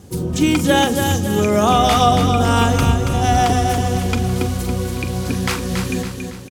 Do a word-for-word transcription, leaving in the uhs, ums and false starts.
Jesus, you're all I